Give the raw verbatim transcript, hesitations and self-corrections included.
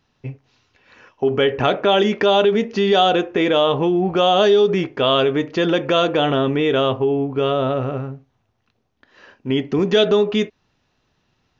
हो बैठा काली car which यार तेरा होऊगा, ओदी कार विच लगा गाना मेरा होऊगा। नी तू जदों की